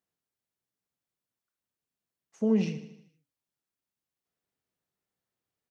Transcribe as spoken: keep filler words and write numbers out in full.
Funge.